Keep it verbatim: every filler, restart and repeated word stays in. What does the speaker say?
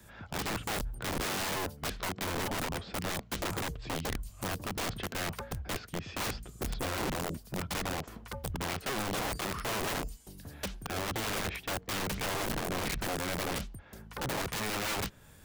ať už jsme kamaráde vystoupili do sedla na Hrabcích, ale teď nás čeká hezký sjezd s Nohou na Krnov. V dvacet hodin Krušnovu. Hodně ještě pět kilometrů do čtyři. To bylo